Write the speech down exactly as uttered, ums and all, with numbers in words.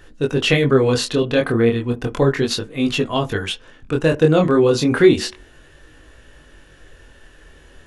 that the chamber was still decorated with the portraits of ancient authors, but that the number was increased.